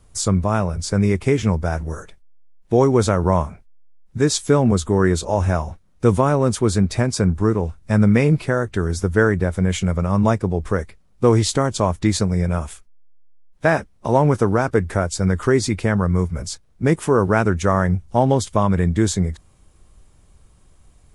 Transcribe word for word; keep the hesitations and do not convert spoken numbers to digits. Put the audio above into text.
some violence and the occasional bad word. Boy was I wrong. This film was gory as all hell, the violence was intense and brutal, and the main character is the very definition of an unlikable prick, though he starts off decently enough. That, along with the rapid cuts and the crazy camera movements, make for a rather jarring, almost vomit-inducing experience.